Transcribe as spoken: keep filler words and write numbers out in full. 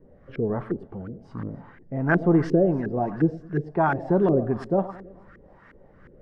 reference points. And that's what he's saying is like, this, this guy said a lot of good stuff,